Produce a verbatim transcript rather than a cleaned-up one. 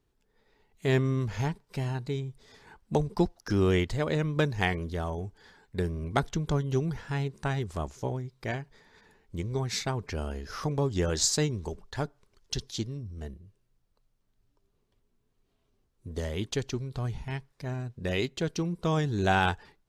Em hát ca đi. Bông Cúc cười theo em bên hàng dậu. Đừng bắt chúng tôi nhúng hai tay vào vôi cát. Những ngôi sao trời không bao giờ xây ngục thất cho chính mình. Để cho chúng tôi hát ca, để cho chúng tôi là